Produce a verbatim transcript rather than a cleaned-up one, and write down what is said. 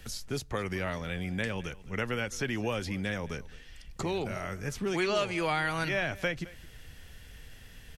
It's this part of the island, and he nailed it. Whatever that city was, he nailed it. Cool. And, uh, it's really we cool. love you, Ireland. Yeah, thank you.